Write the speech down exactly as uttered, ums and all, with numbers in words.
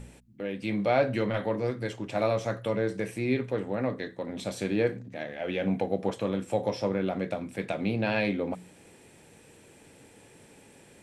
Breaking Bad, yo me acuerdo de escuchar a los actores decir, pues bueno, que con esa serie eh, habían un poco puesto el foco sobre la metanfetamina y lo